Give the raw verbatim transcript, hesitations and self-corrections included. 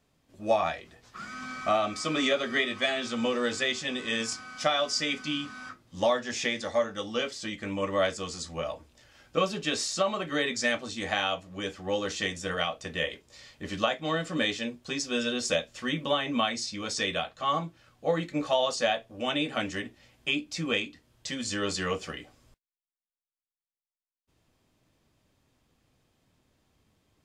wide. Um, some of the other great advantages of motorization is child safety. Larger shades are harder to lift, so you can motorize those as well. Those are just some of the great examples you have with roller shades that are out today. If you'd like more information, please visit us at three blind mice U S A dot com, or you can call us at one eight hundred, eight two eight, two zero zero three.